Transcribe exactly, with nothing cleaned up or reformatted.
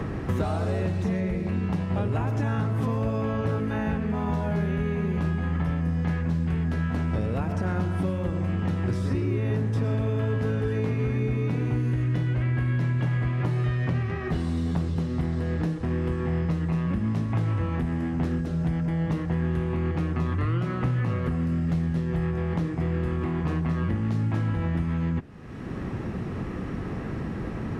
Thought it'd take a lifetime full of memory, a lifetime full of seeing totally.